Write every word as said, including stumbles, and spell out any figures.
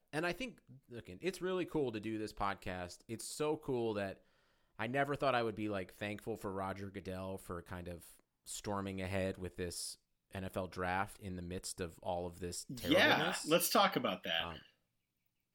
And I think, look, it's really cool to do this podcast. It's so cool that I never thought I would be like thankful for Roger Goodell for kind of storming ahead with this N F L draft in the midst of all of this terribleness. Yeah, let's talk about that. Um,